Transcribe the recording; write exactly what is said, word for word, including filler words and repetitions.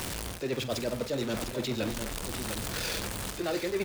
ਤੇ ਜੇ ਕੁਝ ਬਚ ਗਿਆ ਤਾਂ ਬੱਚਿਆਂ ਲਈ ਮੈਂ ਕੋਈ ਚੀਜ਼ ਲੈ ਲਈ ਕੋਈ ਚੀਜ਼ ਲੈ ਲਈ ਤੇ ਨਾਲੇ ਕਹਿੰਦੇ ਵੀ